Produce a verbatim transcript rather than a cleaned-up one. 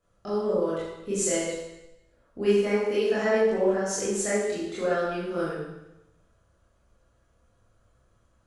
"O Lord," he said, "we thank thee for having brought us in safety to our new home."